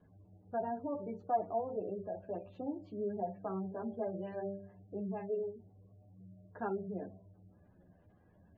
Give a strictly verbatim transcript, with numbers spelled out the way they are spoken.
But I hope despite all the imperfections, you have found some pleasure in having come here.